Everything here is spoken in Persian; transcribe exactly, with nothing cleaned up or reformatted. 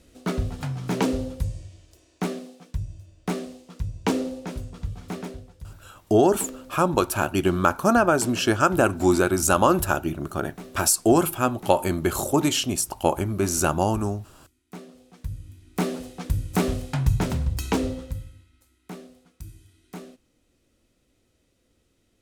عرف هم با تغییر مکان عوض میشه، هم در گذر زمان تغییر میکنه. پس عرف هم قائم به خودش نیست، قائم به زمان و